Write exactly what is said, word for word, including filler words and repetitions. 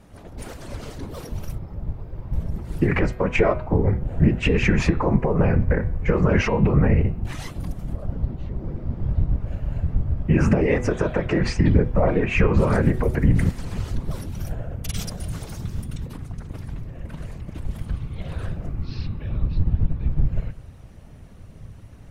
Тільки спочатку відчищу всі компоненти, що знайшов до неї. І здається, це таки всі деталі, що взагалі потрібні.